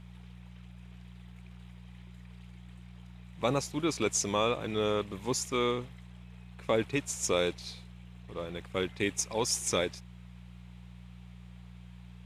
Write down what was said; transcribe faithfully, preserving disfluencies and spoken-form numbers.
Wann hast du das letzte Mal eine bewusste Qualitätszeit oder eine Qualitätsauszeit